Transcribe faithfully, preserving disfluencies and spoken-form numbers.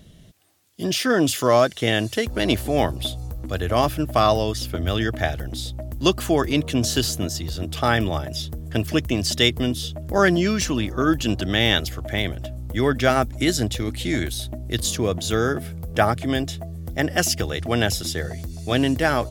Insurance fraud can take many forms, but it often follows familiar patterns. Look for inconsistencies in timelines, conflicting statements, or unusually urgent demands for payment. Your job isn't to accuse, it's to observe, document, and escalate when necessary. When in doubt,